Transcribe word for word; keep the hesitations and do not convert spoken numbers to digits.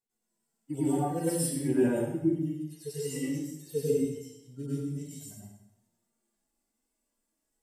Il vous rappelle celui de la République socialiste soviétique de l'Ouzbékistan.